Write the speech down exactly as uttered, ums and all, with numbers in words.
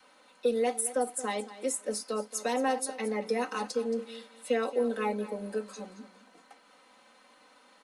In letzter Zeit ist es dort zweimal zu einer derartigen Verunreinigung gekommen.